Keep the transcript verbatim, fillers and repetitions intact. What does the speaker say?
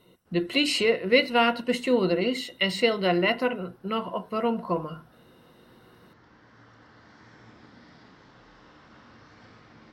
De plysje wit wa't de bestjoerder is en sil dêr letter noch op weromkomme.